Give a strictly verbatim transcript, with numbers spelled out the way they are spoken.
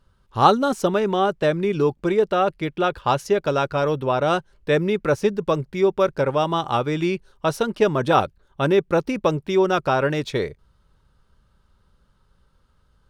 હાલના સમયમાં, તેમની લોકપ્રિયતા કેટલાક હાસ્ય કલાકારો દ્વારા તેમની પ્રસિદ્ધ પંક્તિઓ પર કરવામાં આવેલી અસંખ્ય મજાક અને પ્રતિપંક્તિઓના કારણે છે.